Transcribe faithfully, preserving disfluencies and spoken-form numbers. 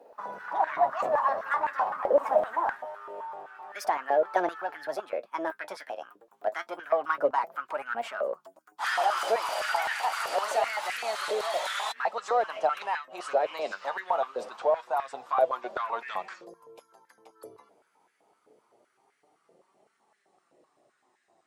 This time, though, Dominique Wilkins was injured and not participating, but that didn't hold Michael back from putting on a show. Michael Jordan, I'm telling you now, he's driving in, and every one of them is the twelve thousand five hundred dollars dunk.